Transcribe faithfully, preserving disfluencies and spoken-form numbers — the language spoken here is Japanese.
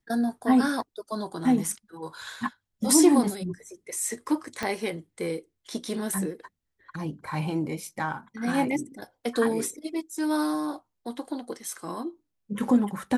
女の子はい、が男の子なんではい。すけど、あ、そう母子なんですね。母の育児ってすっごく大変って聞きまはい、す。はい、大変でした。大変はい。ですか？えっと、はい。性別は男の子ですか？男の子